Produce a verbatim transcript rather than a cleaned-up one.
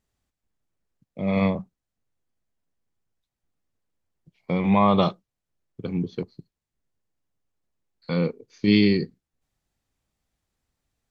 آه. ما لا. رامبو ستة. آه. في